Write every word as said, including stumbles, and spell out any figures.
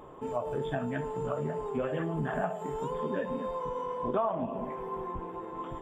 آخرش هم میگن خدایا یادمون نرفته تو تو دادی خدا میدونه.